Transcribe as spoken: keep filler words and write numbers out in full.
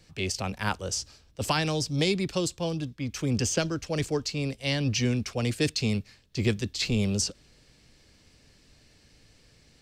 based on Atlas. The finals may be postponed between December twenty fourteen and June twenty fifteen to give the teams